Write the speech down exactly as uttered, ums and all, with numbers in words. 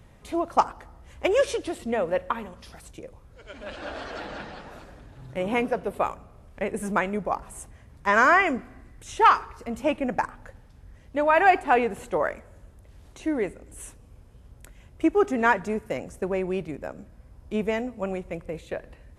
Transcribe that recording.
Two o'clock. And you should just know that I don't trust you. And he hangs up the phone. Right? This is my new boss. And I'm shocked and taken aback. Now, why do I tell you the story? Two reasons. People do not do things the way we do them, even when we think they should.